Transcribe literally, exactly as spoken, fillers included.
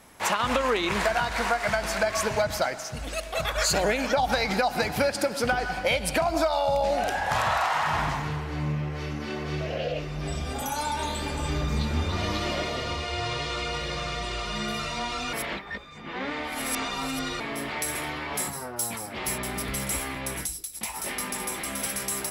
Tambourine. Then I can recommend some excellent websites. Sorry? Nothing, nothing. First up tonight, it's Gonzo!